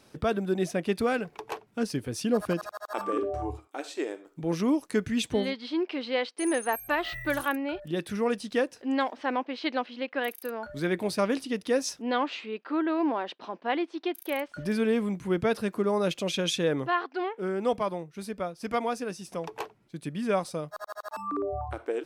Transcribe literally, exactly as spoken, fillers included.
Pas de me donner cinq étoiles ? Ah, c'est facile en fait. Appel pour H et M. Bonjour, que puis-je pour vous ? Le jean que j'ai acheté me va pas, je peux le ramener ? Il y a toujours l'étiquette ? Non, ça m'empêchait de l'enfiler correctement. Vous avez conservé le ticket de caisse ? Non, je suis écolo, moi, je prends pas les tickets de caisse. Désolé, vous ne pouvez pas être écolo en achetant chez H et M. Pardon ? Euh, non, pardon, je sais pas, c'est pas moi, c'est l'assistant. C'était bizarre ça. Appel